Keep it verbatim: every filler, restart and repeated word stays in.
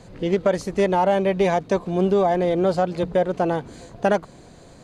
ఇది పరిస్థితి. నారాయణ రెడ్డి హత్యకు ముందు ఆయన ఎన్నోసార్లు చెప్పారు తన తన